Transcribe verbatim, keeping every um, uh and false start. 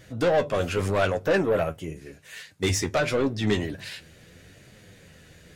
d'Europe un que je vois à l'antenne, voilà. Okay. Mais c'est pas Jean-Luc Duménil.